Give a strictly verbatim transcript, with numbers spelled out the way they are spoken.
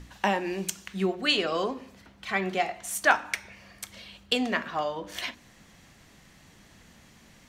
um, your wheel can get stuck in that hole.